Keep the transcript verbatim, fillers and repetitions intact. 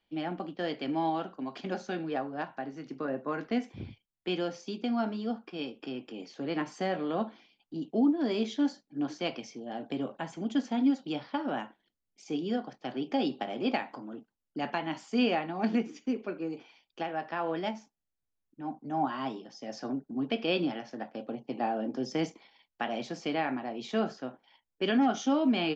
me da un poquito de temor, como que no soy muy audaz para ese tipo de deportes, pero sí tengo amigos que, que, que suelen hacerlo y uno de ellos, no sé a qué ciudad, pero hace muchos años viajaba seguido a Costa Rica y para él era como la panacea, ¿no? Porque, claro, acá olas no, no hay, o sea, son muy pequeñas las olas que hay por este lado, entonces para ellos era maravilloso. Pero no, yo me